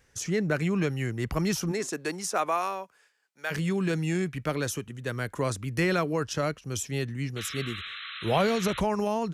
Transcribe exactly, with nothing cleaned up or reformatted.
Je me souviens de Mario Lemieux. Mes premiers souvenirs, c'est Denis Savard, Mario Lemieux, puis par la suite, évidemment, Crosby. Dale Haworchuk, je me souviens de lui, je me souviens des Royals de Cornwall.